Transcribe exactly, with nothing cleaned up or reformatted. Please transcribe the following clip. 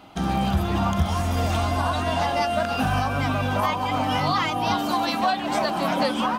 Ой, Варюшка, ты